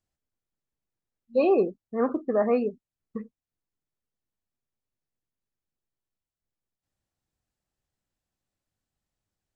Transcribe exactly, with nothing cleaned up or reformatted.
ليه؟ هي ممكن تبقى هي.